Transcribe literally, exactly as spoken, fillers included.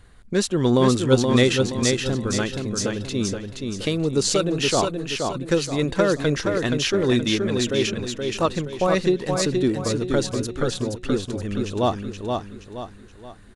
Mister Malone's resignation in September nineteen seventeen came with a sudden shock because the entire country, and surely the administration, thought him quieted and subdued by the President's personal appeal to him in July.